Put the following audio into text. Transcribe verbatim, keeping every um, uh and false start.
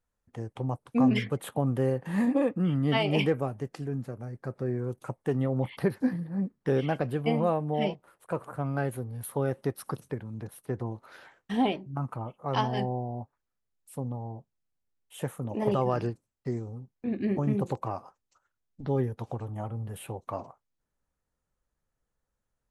で、トマトうん。缶ぶち込んで、煮、はい。煮ればできるんじゃないかという勝手に思ってる。で、なんか自分え、ははい。もう深く考えずにそうやって作ってるんですけど、はい。なんか、ああ、のーその、シェフのこ何か。だわりっていううんうんポイントうん。とか、どういうところにあるんでしょうか。